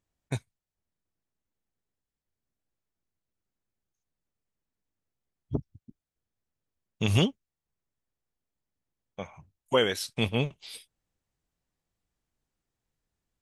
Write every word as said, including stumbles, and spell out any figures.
Ujú. Ajá. Jueves. Ujú.